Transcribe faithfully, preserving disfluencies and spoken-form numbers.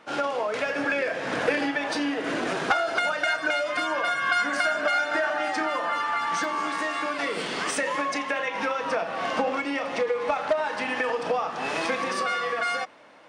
Non, il a doublé. Eli Mekki. Incroyable retour. Nous sommes dans le dernier tour. Je vous ai donné cette petite anecdote pour vous dire que le papa du numéro trois fêtait son anniversaire.